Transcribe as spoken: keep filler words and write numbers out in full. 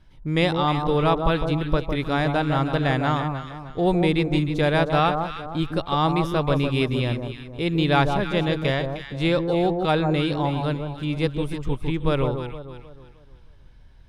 में आमतौरा पर जिन पत्रिकाएं दा नंद लैना ओह् मेरी दिनचर्या दा इक आम हिस्सा बनी गेदियां न। एह् निराशाजनक ऐ जे ओह् कल्ल नेईं औङन की जे तुस छुट्टी पर ओ।